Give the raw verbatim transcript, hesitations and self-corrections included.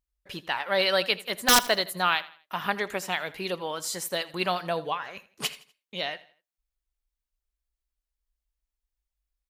repeat that, right? Like it's it's not that it's not a hundred percent repeatable. It's just that we don't know why yet.